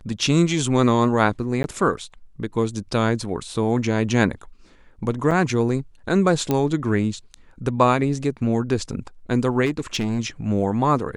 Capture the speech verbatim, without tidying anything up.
The changes went on rapidly at first, because the tides were so gigantic. But gradually, and by slow degrees, the bodies get more distant, and the rate of change more moderate.